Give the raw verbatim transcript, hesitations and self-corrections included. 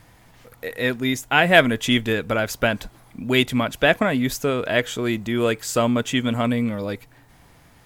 at least I haven't achieved it, but I've spent way too much. Back when I used to actually do like some achievement hunting or like